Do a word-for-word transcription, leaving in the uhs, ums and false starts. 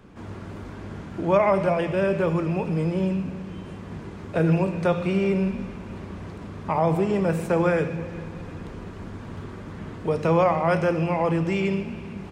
وعد عباده المؤمنين المتقين عظيم الثواب، وتوعد المعرضين